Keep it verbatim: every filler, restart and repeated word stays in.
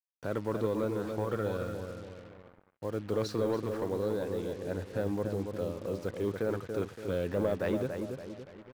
عارف برضو والله ان الحوار حوار الدراسة ده برضه في رمضان، يعني أنا فاهم برضه أنت قصدك إيه وكده. أنا كنت في جامعة بعيدة،